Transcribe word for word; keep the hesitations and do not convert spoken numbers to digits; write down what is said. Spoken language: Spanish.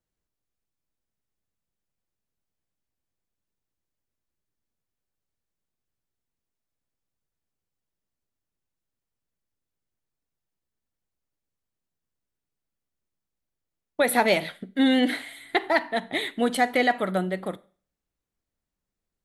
Pues a ver, mm, mucha tela por donde cortar.